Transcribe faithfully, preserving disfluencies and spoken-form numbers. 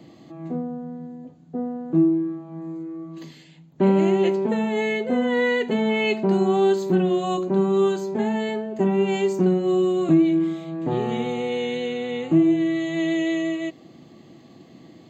Et benedictus fructus ventris tui,